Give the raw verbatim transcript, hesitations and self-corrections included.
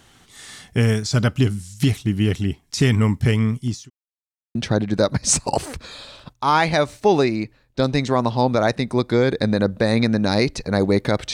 Så der bliver virkelig, virkelig tjent nogle penge i and try to do that myself. I have fully done things around the home that I think look good, and then a bang in the night, and I wake up